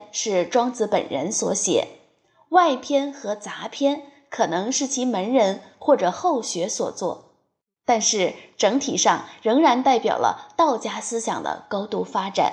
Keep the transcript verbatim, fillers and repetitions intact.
是庄子本人所写，外篇和杂篇可能是其门人或者后学所作，但是整体上仍然代表了道家思想的高度发展。